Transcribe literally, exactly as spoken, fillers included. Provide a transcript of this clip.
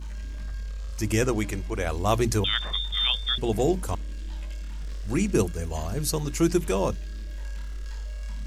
Together we can put our love into people of all kinds, rebuild their lives on the truth of God.